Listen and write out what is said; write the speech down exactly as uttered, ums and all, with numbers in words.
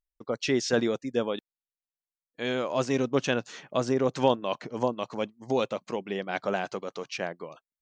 a Chase Elliott ide vagy azért ott, bocsánat, azért ott vannak, vannak, vagy voltak problémák a látogatottsággal.